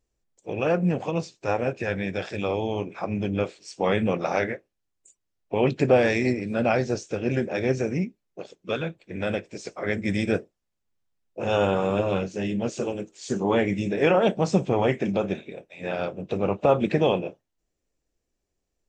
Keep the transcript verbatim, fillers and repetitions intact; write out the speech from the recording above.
والله يا ابني مخلص امتحانات يعني داخل اهو الحمد لله في اسبوعين ولا حاجه. فقلت بقى ايه ان انا عايز استغل الاجازه دي، واخد بالك ان انا اكتسب حاجات جديده. آه زي مثلا اكتسب هوايه جديده. ايه رايك مثلا في هوايه البدل؟ يعني هي انت جربتها قبل كده ولا؟